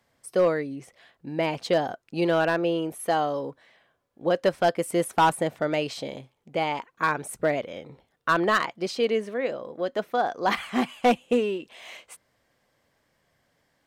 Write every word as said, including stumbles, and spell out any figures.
stories match up. You know what I mean? So what the fuck is this false information that I'm spreading? I'm not. This shit is real. What the fuck? Like,